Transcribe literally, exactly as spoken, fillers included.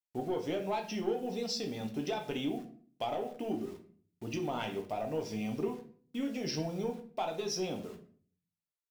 O governo adiou o vencimento de abril para outubro, o de maio para novembro e o de junho para dezembro.